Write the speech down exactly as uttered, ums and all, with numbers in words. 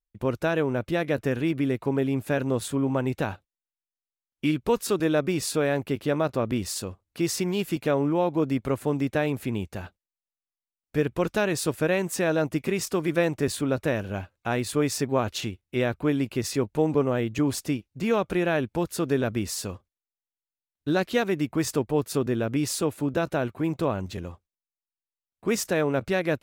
di portare una piaga terribile come l'inferno sull'umanità. Il pozzo dell'abisso è anche chiamato abisso, che significa un luogo di profondità infinita. Per portare sofferenze all'anticristo vivente sulla terra, ai suoi seguaci, e a quelli che si oppongono ai giusti, Dio aprirà il pozzo dell'abisso. La chiave di questo pozzo dell'abisso fu data al quinto angelo. Questa è una piaga